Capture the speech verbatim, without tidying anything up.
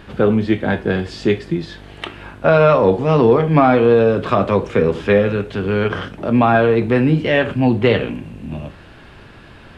Veel muziek uit de zestig's? Uh, ook wel hoor, maar uh, het gaat ook veel verder terug. Uh, maar ik ben niet erg modern.